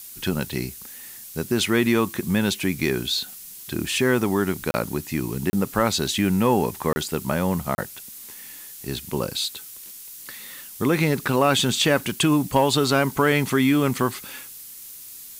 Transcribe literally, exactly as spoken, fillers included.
opportunity that this radio ministry gives to share the Word of God with you. And in the process, you know, of course, that my own heart is blessed. We're looking at Colossians chapter two. Paul says, I'm praying for you and for